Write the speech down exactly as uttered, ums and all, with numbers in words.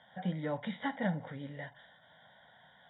Gli occhi, sta tranquilla.